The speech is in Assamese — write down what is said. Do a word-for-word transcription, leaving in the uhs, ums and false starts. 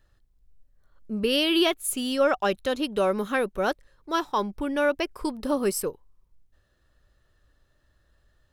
বে' এৰিয়াত চি ই অ'ৰ অত্যধিক দৰমহাৰ ওপৰত মই সম্পূৰ্ণৰূপে ক্ষুব্ধ হৈছোঁ।